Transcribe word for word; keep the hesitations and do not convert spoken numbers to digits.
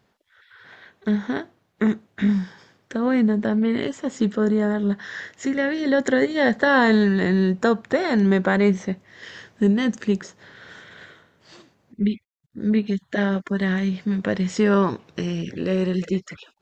Ajá. Está buena también, esa sí podría verla. Sí, la vi el otro día, estaba en, en el top diez, me parece, de Netflix. Vi, vi que estaba por ahí, me pareció eh, leer el título.